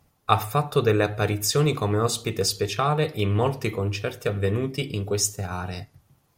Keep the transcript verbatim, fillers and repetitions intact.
Ha fatto delle apparizioni come ospite speciale in molti concerti avvenuti in queste aree.